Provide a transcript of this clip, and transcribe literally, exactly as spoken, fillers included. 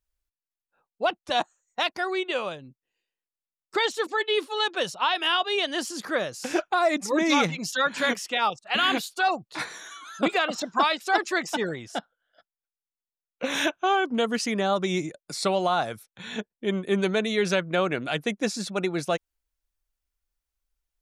What the heck are we doing? Christopher D. Philippus. I'm Albie, and this is Chris. Hi, it's We're me. We're talking Star Trek Scouts, and I'm stoked. We got a surprise Star Trek series. I've never seen Albie so alive in, in the many years I've known him. I think this is when he was like